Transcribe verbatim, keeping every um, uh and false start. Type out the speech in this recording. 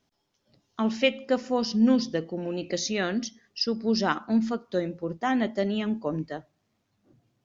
El fet que fos nus de comunicacions suposà un factor important a tenir en compte.